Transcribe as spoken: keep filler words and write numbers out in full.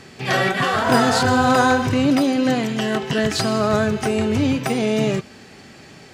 Prashanti Nilaya Prashanti నికే